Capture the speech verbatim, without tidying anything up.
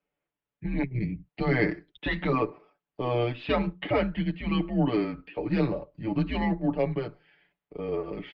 嗯，对，这个呃，像看这个俱乐部的条件了，有的俱乐部他们呃